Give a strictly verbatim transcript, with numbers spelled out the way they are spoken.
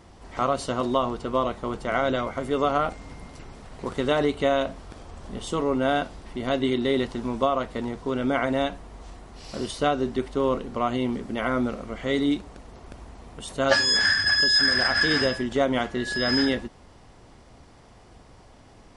حرسها الله تبارك وتعالى وحفظها. وكذلك يسرنا في هذه الليلة المباركة أن يكون معنا الأستاذ الدكتور إبراهيم بن عامر الرحيلي، أستاذ قسم العقيدة في الجامعة الإسلامية في